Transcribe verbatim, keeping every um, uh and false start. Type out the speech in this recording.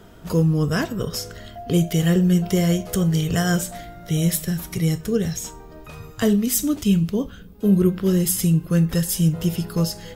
como dardos. Literalmente hay toneladas de estas criaturas. Al mismo tiempo, un grupo de cincuenta científicos